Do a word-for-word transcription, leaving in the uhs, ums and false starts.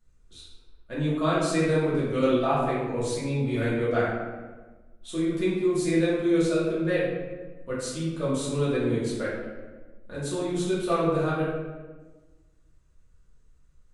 And you can't say them with a girl laughing or singing behind your back. So you think you'll say them to yourself in bed, but sleep comes sooner than you expect. And so you slips out of the habit.